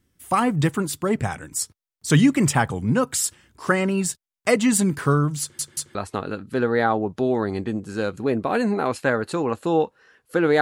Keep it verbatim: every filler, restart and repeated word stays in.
five different spray patterns, so you can tackle nooks, crannies, edges and curves. Last night that Villarreal were boring and didn't deserve the win, but I didn't think that was fair at all. I thought Villarreal